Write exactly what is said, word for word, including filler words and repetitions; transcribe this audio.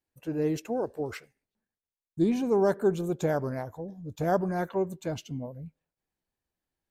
of today's Torah portion. These are the records of the tabernacle, the tabernacle of the testimony,